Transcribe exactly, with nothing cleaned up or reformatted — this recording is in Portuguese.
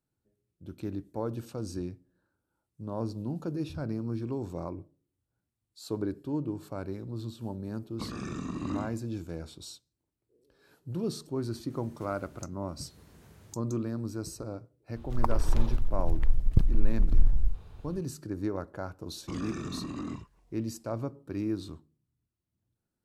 do que Ele pode fazer, nós nunca deixaremos de louvá-lo. Sobretudo, o faremos nos momentos mais adversos. Duas coisas ficam claras para nós quando lemos essa recomendação de Paulo. E lembre, quando ele escreveu a carta aos Filipos, ele estava preso.